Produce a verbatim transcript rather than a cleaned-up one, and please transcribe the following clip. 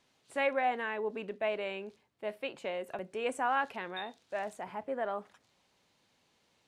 Today Ray and I will be debating the features of a D S L R camera versus a happy little